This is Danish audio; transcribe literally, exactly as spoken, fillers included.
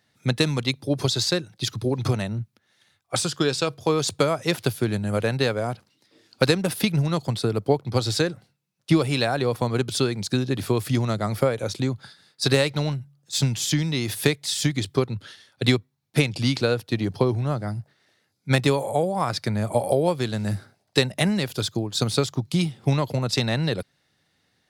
men den må de ikke bruge på sig selv, de skulle bruge den på en anden. Og så skulle jeg så prøve at spørge efterfølgende, hvordan det har været. Og dem, der fik en hundrede-kroneseddel og brugte den på sig selv, de var helt ærlige overfor mig, og det betød ikke en skide, det de fået fire hundrede gange før i deres liv. Så det er ikke nogen sådan synlig effekt psykisk på dem. Og de var pænt ligeglade, fordi de har prøvet hundrede gange. Men det var overraskende og overvældende den anden efterskole, som så skulle give hundrede kroner til en anden, eller